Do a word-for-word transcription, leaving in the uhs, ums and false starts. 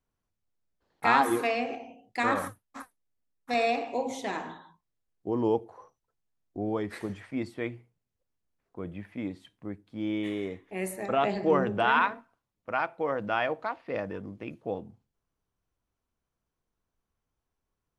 Ah, eu. Café, Ah, café ou chá? ô louco. Oi, ficou difícil, hein? Ficou difícil, porque Essa para pergunta, acordar, para acordar é o café, né? Não tem como.